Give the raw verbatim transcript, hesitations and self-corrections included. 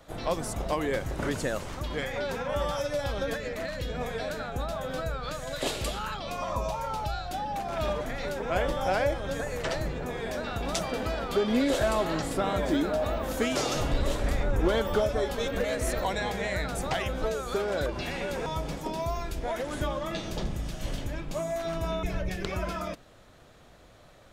Oh, this, oh yeah. Retail. Yeah. Hey, hey. The new album, Santi, feet. We've got a big mess on our hands. April third. Here we go, right?